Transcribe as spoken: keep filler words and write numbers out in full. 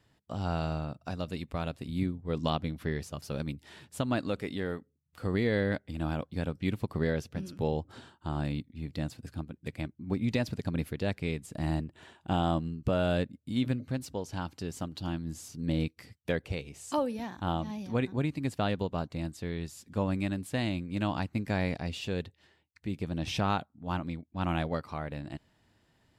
uh, I love that you brought up that you were lobbying for yourself. So, I mean, some might look at your career, you know, you had a beautiful career as a principal. Mm-hmm. Uh, you, you've danced for this company, the camp, you danced with the company for decades. And, um, but even principals have to sometimes make their case. Oh, yeah. Um, yeah, yeah. What, what do you think is valuable about dancers going in and saying, you know, I think I, I should be given a shot. Why don't we, why don't I work hard and, and